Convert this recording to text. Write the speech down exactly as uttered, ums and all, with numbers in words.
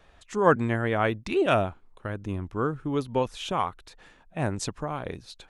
"Extraordinary idea!" cried the Emperor, who was both shocked and surprised.